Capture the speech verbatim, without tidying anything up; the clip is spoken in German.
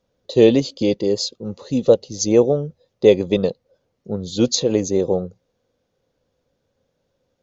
Natürlich geht es um Privatisierung der Gewinne und Sozialisierung.